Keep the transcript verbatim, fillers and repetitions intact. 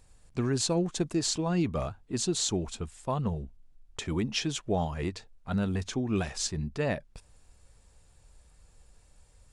The result of this labour is a sort of funnel, two inches wide and a little less in depth.